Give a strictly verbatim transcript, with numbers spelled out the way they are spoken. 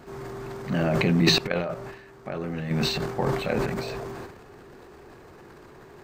uh, can be sped up by eliminating the support side of things.